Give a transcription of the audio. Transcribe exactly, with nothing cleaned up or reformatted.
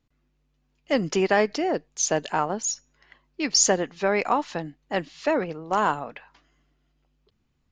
"Indeed I did," said Alice. "You've said it very often, and very loud."